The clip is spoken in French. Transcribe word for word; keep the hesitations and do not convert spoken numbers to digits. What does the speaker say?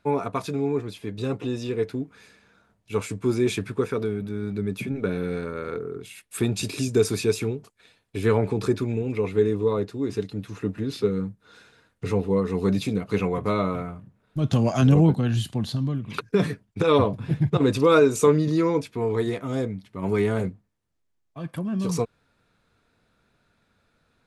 À partir du moment où je me suis fait bien plaisir et tout, genre je suis posé, je sais plus quoi faire de, de, de mes thunes, bah, je fais une petite liste d'associations, je vais rencontrer tout le monde, genre je vais les voir et tout, et celle qui me touche le plus, euh, j'envoie, j'envoie des thunes. Après, j'envoie pas. Moi, t'envoies un euro, quoi, juste pour le symbole, quoi. Non, non, mais tu vois, cent millions, tu peux envoyer un M. Tu peux envoyer un M. Ah, quand même, Sur hein. cent